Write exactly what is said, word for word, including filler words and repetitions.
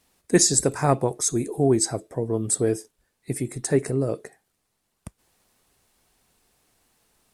This is the power box we always have problems with, if you could take a look.